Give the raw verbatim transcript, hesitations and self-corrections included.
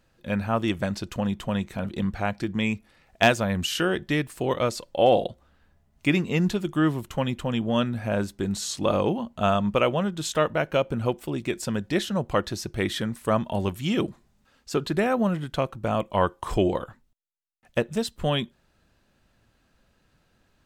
and how the events of twenty twenty kind of impacted me, as I am sure it did for us all. Getting into the groove of twenty twenty-one has been slow, um, but I wanted to start back up and hopefully get some additional participation from all of you. So today I wanted to talk about our core. At this point,